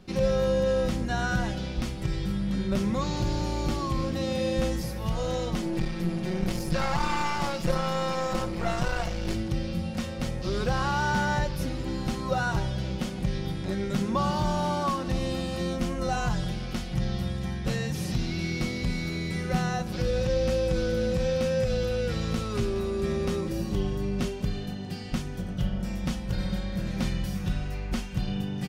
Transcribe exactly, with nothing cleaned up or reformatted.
The moon is full, stars are bright, but eye to eye in the morning light, they see right through.